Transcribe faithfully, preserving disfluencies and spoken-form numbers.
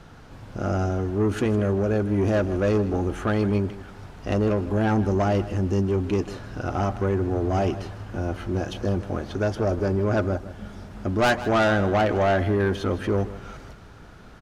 uh, roofing or whatever you have available, the framing, and it'll ground the light, and then you'll get uh, operatable light uh, from that standpoint. So that's what I've done. You'll have a, a black wire and a white wire here, so if you'll